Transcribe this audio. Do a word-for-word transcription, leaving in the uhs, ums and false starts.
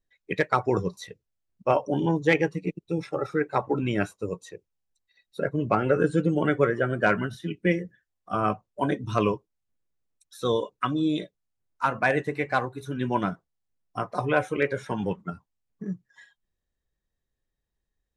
এটা কাপড় হচ্ছে, বা অন্য জায়গা থেকে কিন্তু সরাসরি কাপড় নিয়ে আসতে হচ্ছে। তো এখন বাংলাদেশ যদি মনে করে যে আমি গার্মেন্টস শিল্পে আহ অনেক ভালো, সো আমি আর বাইরে থেকে কারো কিছু নিব না, তাহলে আসলে এটা সম্ভব না।